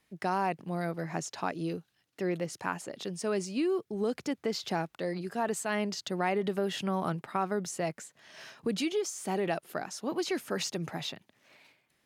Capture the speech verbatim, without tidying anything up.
God, moreover, has taught you through this passage. And so as you looked at this chapter, you got assigned to write a devotional on Proverbs six. Would you just set it up for us? What was your first impression?